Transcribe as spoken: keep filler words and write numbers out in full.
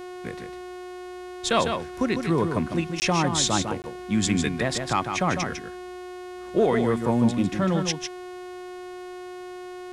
So, put it through a complete charge cycle using the desktop charger or your phone's internal